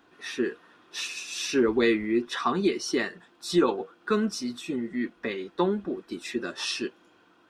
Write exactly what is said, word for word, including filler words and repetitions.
市是位于长野县旧更级郡域北东部地区的市。